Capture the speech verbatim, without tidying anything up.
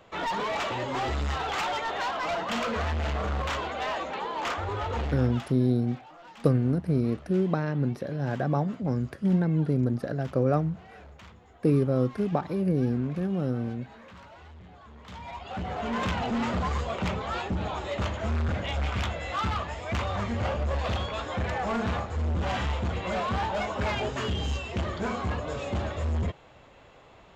Ờ, thì tuần á thì thứ Ba mình sẽ là đá bóng, còn thứ Năm thì mình sẽ là cầu lông. Tùy vào thứ Bảy thì nếu mà